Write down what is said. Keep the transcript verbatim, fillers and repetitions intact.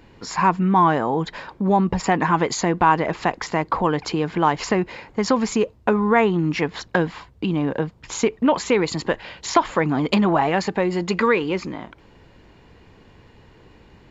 have mild, one percent have it so bad it affects their quality of life. So there's obviously a range of, of you know, of not seriousness, but suffering in a way, I suppose, a degree, isn't it?